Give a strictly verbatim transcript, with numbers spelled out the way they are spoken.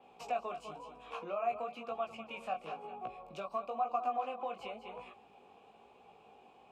চেষ্টা করছি, লড়াই করছি তোমার স্মৃতির সাথে। যখন তোমার কথা মনে পড়ছে